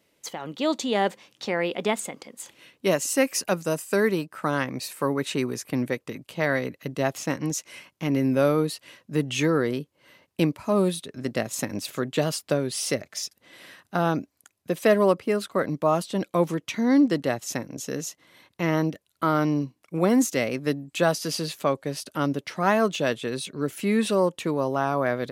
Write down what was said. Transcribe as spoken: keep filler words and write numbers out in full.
is found guilty of carry a death sentence. Yes, six of the thirty crimes for which he was convicted carried a death sentence, and in those, the jury imposed the death sentence for just those six. Um, the Federal Appeals Court in Boston overturned the death sentences, and on Wednesday, the justices focused on the trial judge's refusal to allow evidence